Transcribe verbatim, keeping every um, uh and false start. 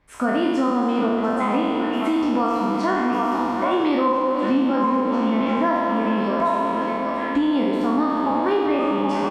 गरी जब मेरो पछाडि सिट बस हुन्छ म सधैँ मेरो रिङ्गल भ्यू ऐनातिर हेरिरहेछु। तिनीहरूसँग आफै ब्रेक हुन्छ।